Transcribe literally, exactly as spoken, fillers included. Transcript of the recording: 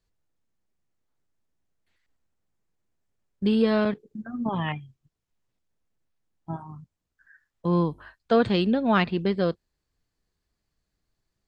Đi ờ, nước ngoài. Ờ. Ừ, tôi thấy nước ngoài thì bây giờ